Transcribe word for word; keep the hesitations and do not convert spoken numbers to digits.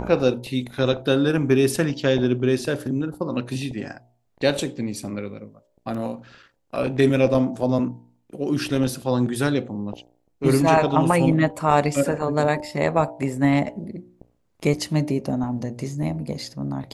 kadar ki karakterlerin bireysel hikayeleri, bireysel filmleri falan akıcıydı yani. Gerçekten iyi senaryoları var. Hani o a, Demir Adam falan, o üçlemesi falan güzel yapımlar. Örümcek Güzel Adam'ın ama son... yine tarihsel olarak şeye bak, Disney'e geçmediği dönemde Disney'e mi geçti bunlar?